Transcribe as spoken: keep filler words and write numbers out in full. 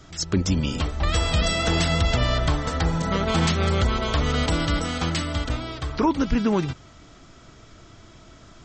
с пандемией. Трудно придумать